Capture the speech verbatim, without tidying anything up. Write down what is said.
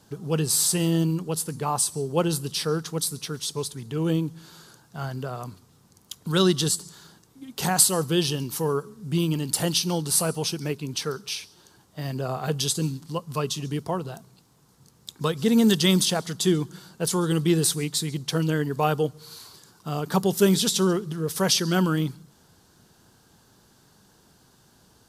What is sin? What's the gospel? What is the church? What's the church supposed to be doing? And um, really just casts our vision for being an intentional discipleship-making church. And uh, I just invite you to be a part of that. But getting into James chapter two, that's where we're going to be this week, so you can turn there in your Bible. Uh, a couple things just to, re- to refresh your memory.